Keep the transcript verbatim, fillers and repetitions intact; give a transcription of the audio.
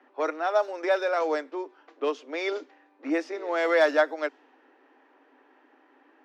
Jornada Mundial de la Juventud dos mil diecinueve allá con el